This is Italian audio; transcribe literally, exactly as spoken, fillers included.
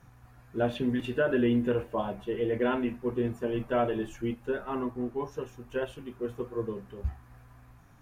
La semplicità delle interfacce e le grandi potenzialità delle suite hanno concorso al successo di questo prodotto.